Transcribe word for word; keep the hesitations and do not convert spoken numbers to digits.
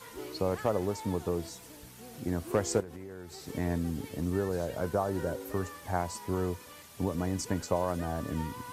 So I try to listen with those, you know, fresh set of ears, and, and really I, I value that first pass through and what my instincts are on that. And